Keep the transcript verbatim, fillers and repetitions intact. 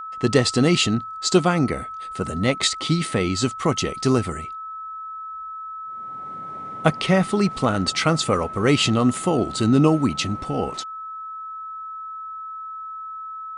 The destination, Stavanger, for the next key phase of project delivery. A carefully planned transfer operation unfolds in the Norwegian port.